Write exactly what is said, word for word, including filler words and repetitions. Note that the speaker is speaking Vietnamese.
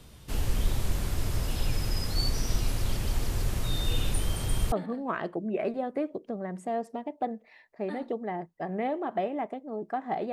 Phần hướng ngoại cũng dễ giao tiếp, cũng từng làm sales marketing thì nói chung là à, nếu mà bé là cái người có thể